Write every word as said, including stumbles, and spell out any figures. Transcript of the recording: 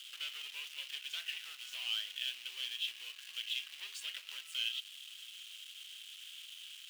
remember the most about Pip is actually her design and the way that she looks. Like, she looks like a princess.